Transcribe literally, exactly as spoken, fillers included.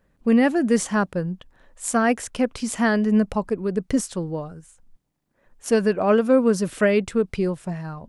Whenever this happened, Sikes kept his hand in the pocket where the pistol was, so that Oliver was afraid to appeal for help.